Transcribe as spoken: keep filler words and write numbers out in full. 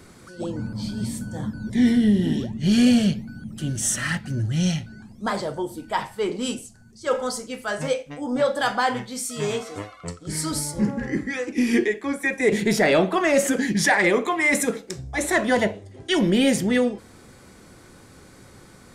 Cientista. É, quem sabe, não é? Mas já vou ficar feliz se eu conseguir fazer o meu trabalho de ciências. Isso sim. Com certeza. Já é um começo, já é um começo. Mas sabe, olha, eu mesmo, eu...